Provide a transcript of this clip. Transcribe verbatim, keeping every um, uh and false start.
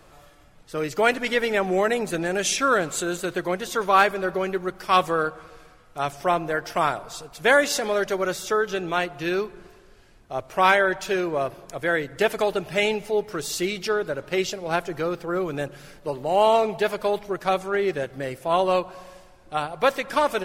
So he's going to be giving them warnings and then assurances that they're going to survive and they're going to recover uh, from their trials. It's very similar to what a surgeon might do uh, prior to uh, a very difficult and painful procedure that a patient will have to go through, and then the long, difficult recovery that may follow. Uh, but the confidence